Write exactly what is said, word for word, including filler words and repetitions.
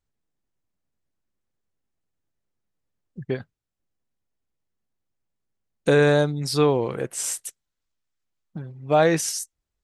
Okay. Ähm, so, jetzt weißt